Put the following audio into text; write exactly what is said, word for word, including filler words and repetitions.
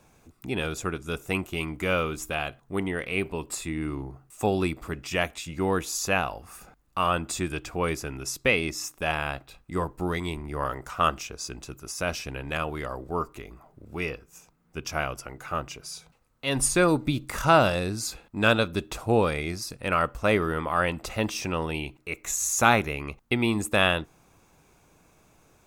You know, sort of the thinking goes that when you're able to fully project yourself onto the toys in the space, that you're bringing your unconscious into the session, and now we are working with the child's unconscious. And so because none of the toys in our playroom are intentionally exciting, it means that